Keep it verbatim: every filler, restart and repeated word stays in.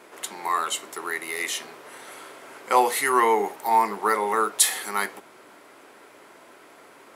to Mars with the radiation. El Hero on red alert, and I